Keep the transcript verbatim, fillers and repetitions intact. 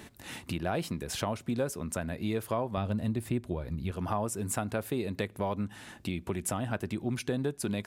Die Leichen des Schauspielers und seiner Ehefrau waren Ende Februar in ihrem Haus in Santa Fe entdeckt worden. Die Polizei hatte die Umstände zunächst